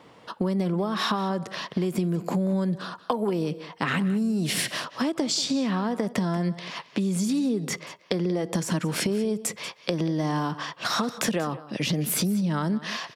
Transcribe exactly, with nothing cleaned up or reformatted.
وين الواحد لازم يكون قوي عنيف، وهذا الشيء عادة بيزيد التصرفات الخطرة جنسيا